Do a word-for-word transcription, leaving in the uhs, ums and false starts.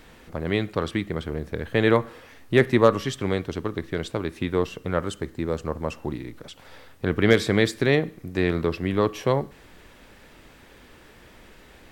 acompañamiento a las víctimas de violencia de género y activar los instrumentos de protección establecidos en las respectivas normas jurídicas. En el primer semestre del dos mil ocho,